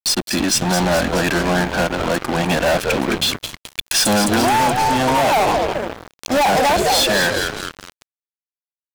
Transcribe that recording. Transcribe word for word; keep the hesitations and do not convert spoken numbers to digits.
recipes, and then I later learned how to like wing it afterwards. So it really helped me a lot. Yeah, I that's share.